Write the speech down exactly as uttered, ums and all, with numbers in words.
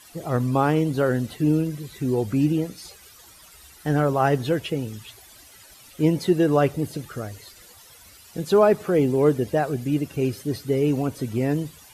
Our minds are attuned to obedience, and our lives are changed into the likeness of Christ. And so I pray, Lord, that that would be the case this day once again.